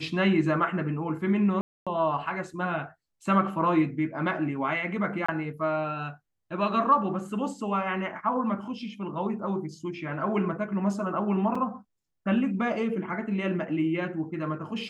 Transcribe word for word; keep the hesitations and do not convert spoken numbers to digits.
ني زي ما احنا بنقول، في منه حاجه اسمها سمك فرايد بيبقى مقلي وهيعجبك يعني. ف ابقى جربه. بس بص، هو يعني حاول ما تخشش في الغويط قوي في السوشي، يعني اول ما تاكله مثلا اول مره خليك بقى ايه في الحاجات اللي هي المقليات وكده، ما تخش